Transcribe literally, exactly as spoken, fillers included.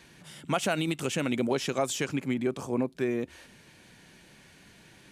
מה שאני מתרשם, אני גם רואה שרז שכניק מידיעות אחרונות